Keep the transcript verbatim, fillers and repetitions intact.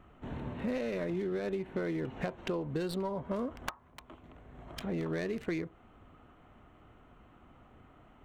Hey, are you ready for your Pepto-Bismol, huh? Are you ready for your